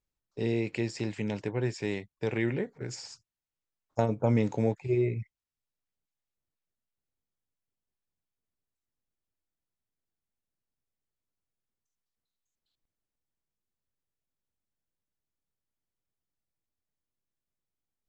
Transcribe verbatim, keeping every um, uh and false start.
eh, que si el final te parece terrible, pues ta- también como que,